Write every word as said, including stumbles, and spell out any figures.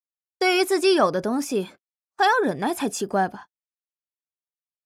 对于自己有的东西还要忍耐才奇怪吧。